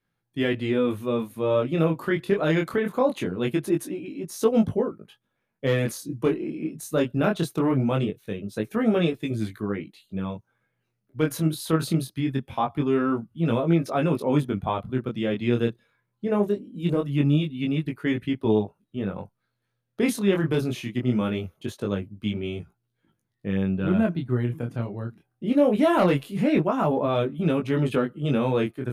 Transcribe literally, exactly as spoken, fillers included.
The idea of of, uh, you know, creati like, a creative culture, like, it's it's i it's so important, and it's but i it's, like, not just throwing money at things, like, throwing money at things is great, you know, but some sort of seems to be the popular you know, I mean, it's I know it's always been popular, but the idea that, you know, that, you know, you need you need the creative people, you know basically every business should give me money just to, like, be me, and, Wouldn't uh that be great if that's how it worked? You know, yeah, like, "Hey, wow, uh, you know, Jeremy's Dark" you know, like, the